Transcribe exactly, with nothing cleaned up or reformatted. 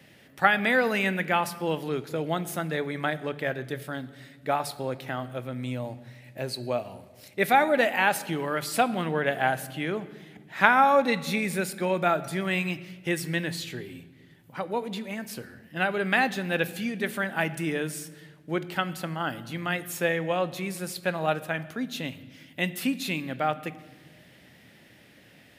Primarily in the Gospel of Luke, though one Sunday we might look at a different gospel account of a meal as well. If I were to ask you, or if someone were to ask you, how did Jesus go about doing his ministry? What would you answer? And I would imagine that a few different ideas would come to mind. You might say, well, Jesus spent a lot of time preaching and teaching about the